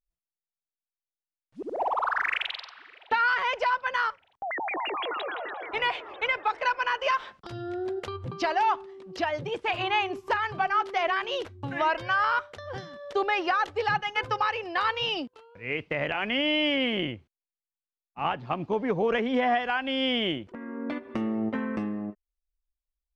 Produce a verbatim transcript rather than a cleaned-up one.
कहाँ है जहाँपना? इन्हें इन्हें बकरा बना दिया। चलो जल्दी से इन्हें इंसान बनाओ तेहरानी, वरना तुम्हें याद दिला देंगे तुम्हारी नानी। अरे तेहरानी, आज हमको भी हो रही है हैरानी।